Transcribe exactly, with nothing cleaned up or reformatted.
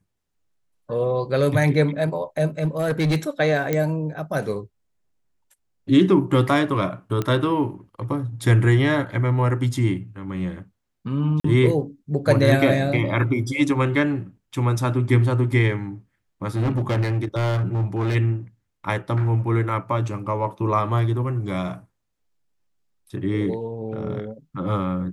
Oh, kalau main game M M O, MMORPG itu kayak yang apa tuh? Itu Dota itu Kak. Dota itu apa genrenya MMORPG namanya. Hmm, Jadi oh, bukannya modelnya yang, kayak yang kayak R P G cuman kan cuman satu game satu game. Maksudnya bukan yang kita ngumpulin item, ngumpulin apa jangka waktu lama gitu kan enggak. Jadi eh, oh, eh,